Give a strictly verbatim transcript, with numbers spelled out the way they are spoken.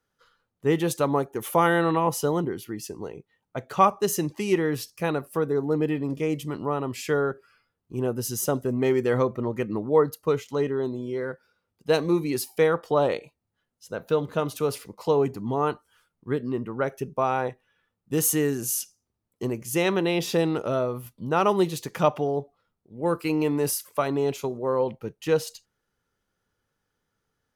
They just, I'm like, they're firing on all cylinders recently. I caught this in theaters kind of for their limited engagement run. I'm sure, you know, this is something maybe they're hoping will get an awards push later in the year. But that movie is Fair Play. So that film comes to us from Chloe Dumont, written and directed by. This is an examination of not only just a couple working in this financial world, but just